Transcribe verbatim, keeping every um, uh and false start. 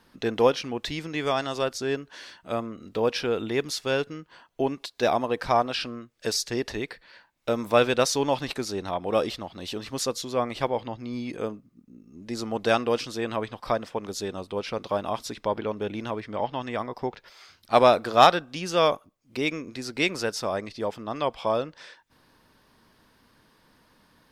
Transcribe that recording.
den deutschen Motiven, die wir einerseits sehen, ähm, deutsche Lebenswelten und der amerikanischen Ästhetik, ähm, weil wir das so noch nicht gesehen haben oder ich noch nicht. Und ich muss dazu sagen, ich habe auch noch nie, äh, diese modernen deutschen Serien habe ich noch keine von gesehen. Also Deutschland dreiundachtzig, Babylon Berlin habe ich mir auch noch nie angeguckt. Aber gerade dieser gegen diese Gegensätze eigentlich, die aufeinanderprallen,